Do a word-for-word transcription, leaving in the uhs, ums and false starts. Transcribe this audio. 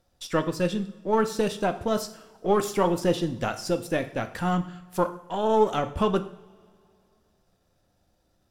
Struggle Session, or sesh dot plus, or struggle session dot substack dot com for all our public